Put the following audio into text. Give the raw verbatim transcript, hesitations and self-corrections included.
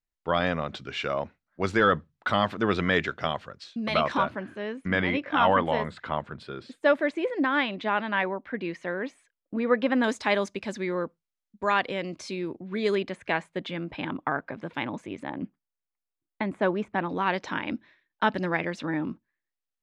Brian onto the show. Was there a conference? There was a major conference. Many about conferences. That. Many, many hour-long conferences. So for season nine, John and I were producers. We were given those titles because we were brought in to really discuss the Jim Pam arc of the final season. And so we spent a lot of time up in the writer's room